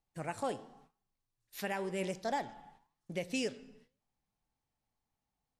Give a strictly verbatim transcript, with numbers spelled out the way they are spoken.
Rajoy. Fraude electoral. Decir